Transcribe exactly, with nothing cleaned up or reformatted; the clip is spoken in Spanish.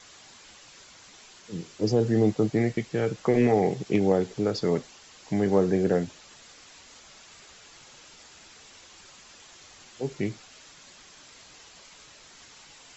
O sea, el pimentón tiene que quedar como igual que la cebolla, como igual de grande. Ok.